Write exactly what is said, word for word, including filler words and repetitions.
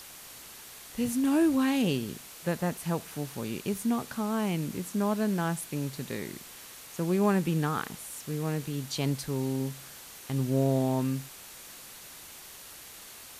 there's no way that that's helpful for you. It's not kind. It's not a nice thing to do. So we want to be nice. We want to be gentle and warm